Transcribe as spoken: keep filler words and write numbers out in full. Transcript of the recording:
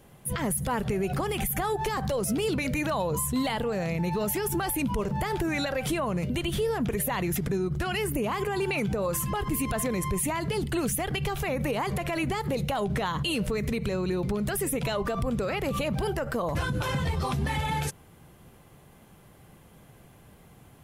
Haz parte de Conex Cauca dos mil veintidós, la rueda de negocios más importante de la región, dirigido a empresarios y productores de agroalimentos. Participación especial del clúster de café de alta calidad del Cauca. Info en w w w punto c c cauca punto r g punto co.